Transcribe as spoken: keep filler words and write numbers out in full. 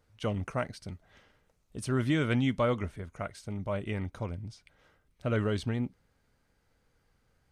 John Craxton. It's a review of a new biography of Craxton by Ian Collins. Hello, Rosemary.